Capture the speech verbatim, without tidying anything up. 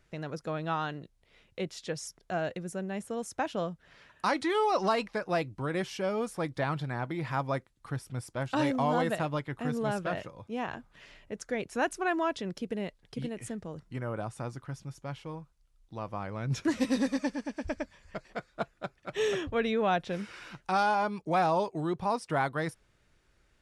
thing that was going on. It's just, uh, it was a nice little special. I do like that, like, British shows like Downton Abbey have like Christmas special. They always it. have like a Christmas special. It. Yeah, it's great. So that's what I'm watching, keeping it keeping y- it simple. You know what else has a Christmas special? Love Island. What are you watching? Um, well, RuPaul's Drag Race.